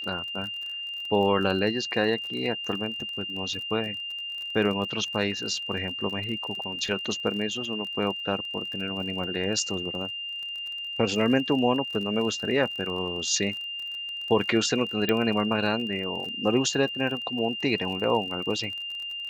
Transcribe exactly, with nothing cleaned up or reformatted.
la verdad. Por las leyes que hay aquí actualmente, pues no se puede, pero en otros países, por ejemplo México, con ciertos permisos uno puede optar por tener un animal de estos, ¿verdad? Personalmente un mono, pues no me gustaría, pero sí. ¿Por qué usted no tendría un animal más grande o no le gustaría tener como un tigre, un león, algo así?